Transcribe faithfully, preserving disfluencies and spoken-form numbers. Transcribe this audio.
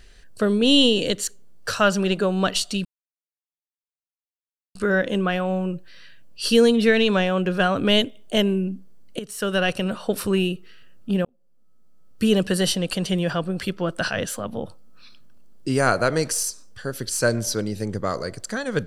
For me, it's caused me to go much deeper in my own healing journey, my own development. And it's so that I can hopefully, you know, be in a position to continue helping people at the highest level. Yeah, that makes perfect sense when you think about, like, it's kind of a